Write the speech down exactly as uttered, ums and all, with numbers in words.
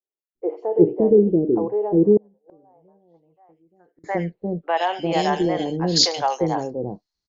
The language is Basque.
Eztabaidari aurrerantzean nola eman zen Barandiaranen azken galdera.